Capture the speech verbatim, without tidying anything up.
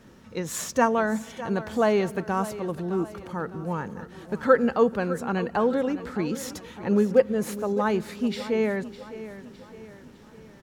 is stellar, and the play is the Gospel of Luke, Part One. The curtain opens on an elderly priest, and we witness the life he shares.